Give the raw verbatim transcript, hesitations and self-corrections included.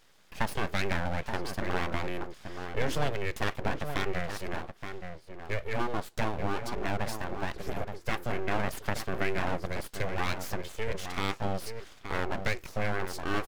Trust me, Vanguard when it comes to mob. I mean, usually when you talk about defenders, you know, you, you almost don't want to notice them, but you definitely notice Christopher Vanguard over these two lots. Some huge tackles, um, a big clearance off